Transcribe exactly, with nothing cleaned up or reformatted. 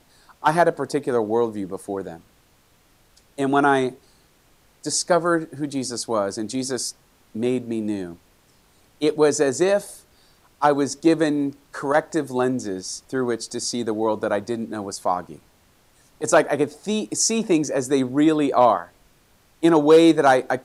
I had a particular worldview before them. And when I discovered who Jesus was and Jesus made me new, it was as if I was given corrective lenses through which to see the world that I didn't know was foggy. It's like I could th- see things as they really are in a way that I, I